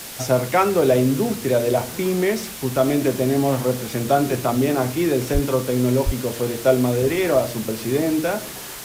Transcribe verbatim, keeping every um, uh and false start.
Acercando la industria de las pymes, justamente tenemos representantes también aquí del Centro Tecnológico Forestal Maderero, a su presidenta,